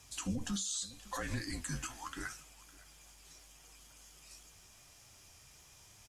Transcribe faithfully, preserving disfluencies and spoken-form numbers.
Tut es eine Enkeltochter?